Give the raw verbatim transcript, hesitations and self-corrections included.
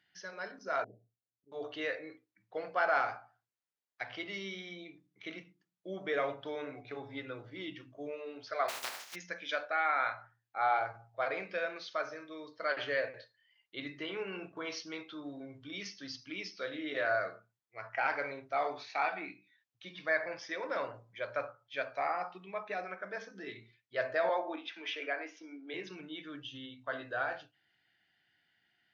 ser analisado. Porque comparar aquele, aquele Uber autônomo que eu vi no vídeo com, sei lá, um taxista que já está há quarenta anos fazendo o trajeto. Ele tem um conhecimento implícito, explícito ali, uma carga mental, sabe o que, que vai acontecer ou não. Já está já tá tudo mapeado na cabeça dele. E até o algoritmo chegar nesse mesmo nível de qualidade,